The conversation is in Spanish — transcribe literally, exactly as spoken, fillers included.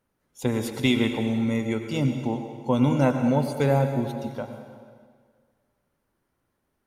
Se describe como un medio tiempo con una atmósfera acústica.